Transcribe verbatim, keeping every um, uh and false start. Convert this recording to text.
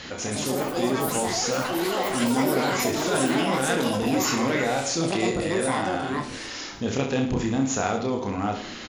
Penso che Preso possa innamorarsi e fare innamorare un bellissimo ragazzo che era nel frattempo fidanzato con un'altra